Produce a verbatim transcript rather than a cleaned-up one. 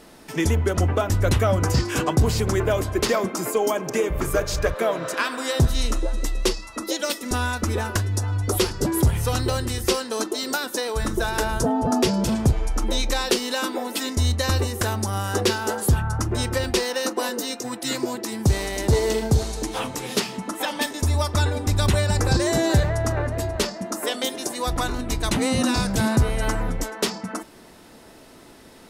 Nilipe mo bank account. I'm pushing without the doubt. So one day visaged account. I'm B N G. Chidoti makwila. Sondo ndi sondo tima sewenza. Ndikalila musindi dalisa mwana. Dipembele kwanji kuti mutimbele. Semendizi wakanu ndikabwela kale. Semendizi wakanu ndikabwela kale.